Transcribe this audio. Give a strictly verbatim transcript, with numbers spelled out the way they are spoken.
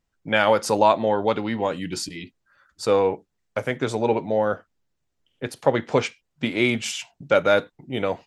Now it's a lot more, what do we want you to see? So I think there's a little bit more, it's probably pushed the age that that, you know,